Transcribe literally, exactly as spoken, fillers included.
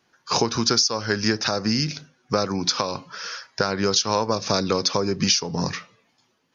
خطوط ساحلی طویل و رودها، دریاچهها و فلاتهای بیشمار